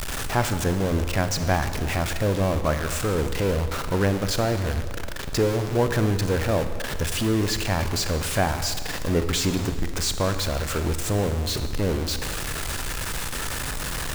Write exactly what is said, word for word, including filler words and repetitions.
Half of them were on the cat's back and half held on by her fur and tail or ran beside her, till, more coming to their help, the furious cat was held fast, and they proceeded to beat the sparks out of her with thorns and pins.